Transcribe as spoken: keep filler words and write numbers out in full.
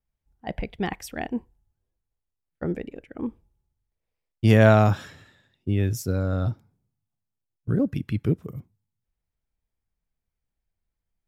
I picked Max Wren from Videodrome. Yeah, he is uh, real pee pee poo poo.